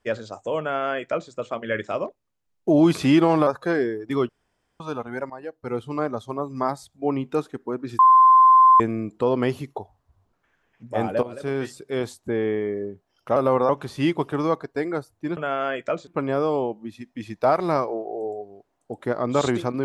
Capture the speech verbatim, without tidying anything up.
esa zona y tal, si estás familiarizado. Uy, sí, no, la verdad es que, digo, yo soy de la Riviera Maya, pero es una de las zonas más bonitas que puedes visitar en todo México. Vale, vale, pues sí. Entonces, este, claro, la verdad que sí, cualquier duda que tengas, ¿tienes Zona y tal, sí. planeado visi- visitarla o, o, o que andas Sí, revisando